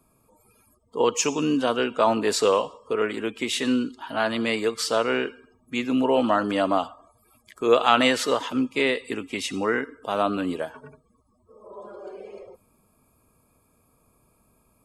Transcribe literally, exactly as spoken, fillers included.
또 죽은 자들 가운데서 그를 일으키신 하나님의 역사를 믿음으로 말미암아 그 안에서 함께 일으키심을 받았느니라.